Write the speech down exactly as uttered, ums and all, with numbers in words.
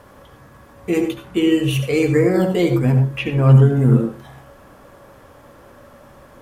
It is a rare vagrant to northern Europe.